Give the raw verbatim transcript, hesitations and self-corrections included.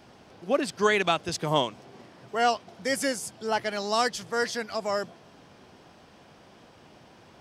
What is great about this cajon? Well, this is like an enlarged version of our